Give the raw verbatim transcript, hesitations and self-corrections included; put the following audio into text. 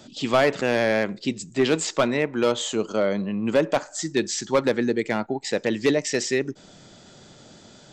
qui va être euh, qui est déjà disponible là, sur euh, une nouvelle partie de, du site web de la Ville de Bécancour qui s'appelle Ville accessible.